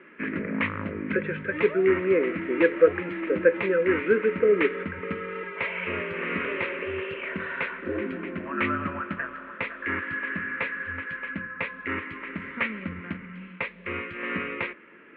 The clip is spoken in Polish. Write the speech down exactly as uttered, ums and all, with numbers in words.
Przecież takie były miękkie, jedwabiste, taki miały żywy połysk.